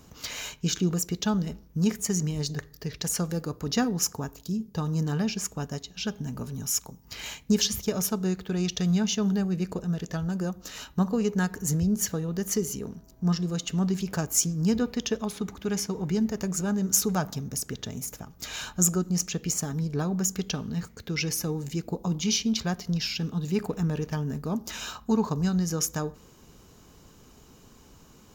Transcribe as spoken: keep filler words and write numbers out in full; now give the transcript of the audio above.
Jeśli ubezpieczony nie chce zmieniać dotychczasowego podziału składki, to nie należy składać żadnego wniosku. Nie wszystkie osoby, które jeszcze nie osiągnęły wieku emerytalnego, mogą jednak zmienić swoją decyzję. Możliwość modyfikacji nie dotyczy osób, które są objęte tzw. suwakiem bezpieczeństwa. Zgodnie z przepisami dla ubezpieczonych, którzy są w wieku o dziesięć lat niższym od wieku emerytalnego, uruchomiony został